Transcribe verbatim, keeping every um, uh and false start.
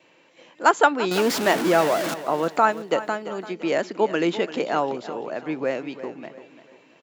Last time we use map, yeah what. Our time that time no G P S. Go Malaysia K L also everywhere we go map.